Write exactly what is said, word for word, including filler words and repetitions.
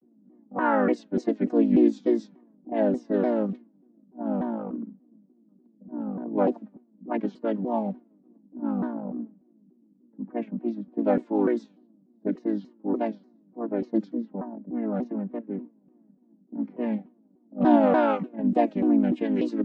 are specifically used as, as uh, um, uh, like, like a stud wall. Um, compression pieces two by fours, sixes, four by four by sixes. Wow, I didn't realize they went that big. Okay. Uh, and that can we mention these are